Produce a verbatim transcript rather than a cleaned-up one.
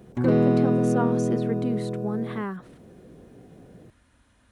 Cook until the sauce is reduced one half.